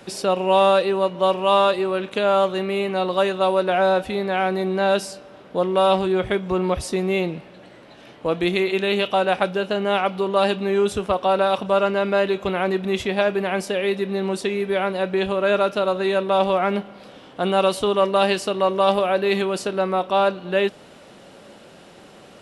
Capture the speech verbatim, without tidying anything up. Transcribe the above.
السراء والضراء والكاظمين الغيظ والعافين عن الناس والله يحب المحسنين. وبه إليه قال حدثنا عبد الله بن يوسف قال أخبرنا مالك عن ابن شهاب عن سعيد بن المسيب عن أبي هريرة رضي الله عنه أن رسول الله صلى الله عليه وسلم قال ليس